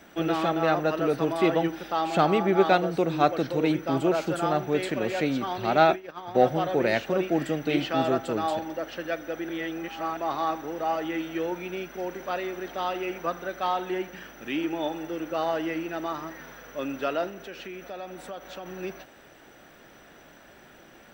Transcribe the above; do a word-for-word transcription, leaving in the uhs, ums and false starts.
সামনে আমরা তুলে ধরছি এবং স্বামী বিবেকানন্দর হাত ধরে এই পুজোর সূচনা হয়েছিল, সেই ধারা বহন করে এখনো পর্যন্ত এই পুজো চলছে। অঞ্জলঞ্চ শীতলম স্বচ্ছম নিত্য